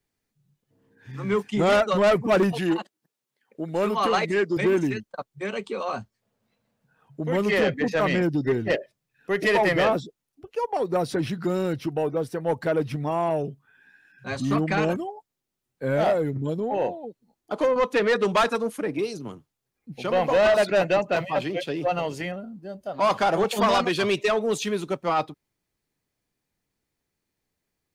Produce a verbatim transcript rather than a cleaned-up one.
Meu querido, não é, não é Farid. O mano tem medo dele. Aqui, ó. O mano tem puta medo dele. Por que ele tem medo? Porque o Baldasso é gigante, o Baldasso tem uma cara de mal. É só e o cara. Mano, é, ah, e o mano. Pô, mas como eu vou ter medo de um baita de um freguês, mano? O Bambam era grandão também, a gente aí. Anãozinho, né? Ó, cara, vou te falar, Benjamin, tem alguns times do campeonato